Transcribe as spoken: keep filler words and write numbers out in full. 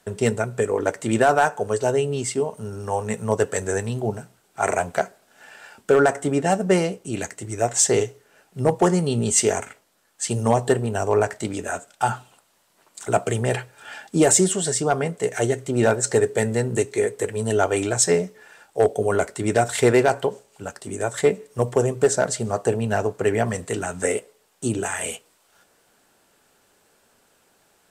entiendan, pero la actividad A, como es la de inicio, no, no depende de ninguna, arranca. Pero la actividad B y la actividad C no pueden iniciar si no ha terminado la actividad A, la primera. Y así sucesivamente. Hay actividades que dependen de que termine la B y la C, o como la actividad G de gato, la actividad G no puede empezar si no ha terminado previamente la D y la E.